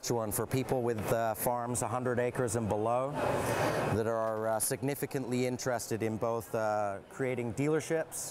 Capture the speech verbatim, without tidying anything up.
One for people with uh, farms one hundred acres and below that are uh, significantly interested in both uh, creating dealerships